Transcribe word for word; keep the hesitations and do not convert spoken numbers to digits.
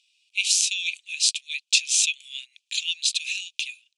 If so, you must wait till someone comes to help you.